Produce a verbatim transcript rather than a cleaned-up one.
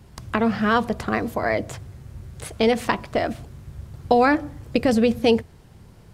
I don't have the time for it. It's ineffective. Or because we think